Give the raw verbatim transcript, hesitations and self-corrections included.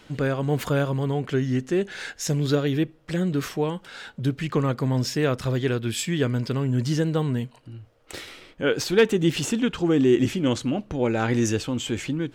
Mon père, mon frère, mon oncle y étaient. Ça nous arrivait plein de fois depuis qu'on a commencé à travailler là-dessus, il y a maintenant une dizaine d'années. Euh, cela a été difficile de trouver les, les financements pour la réalisation de ce film.